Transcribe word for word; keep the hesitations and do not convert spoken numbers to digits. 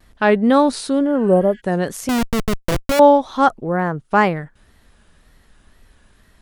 I'd no sooner lit it than it seemed the whole hut were on fire.